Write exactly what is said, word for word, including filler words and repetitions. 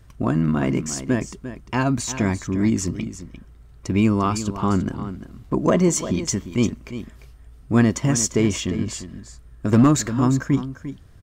one might expect abstract reasoning to be lost upon them. But what is he to think when attestations of the most concrete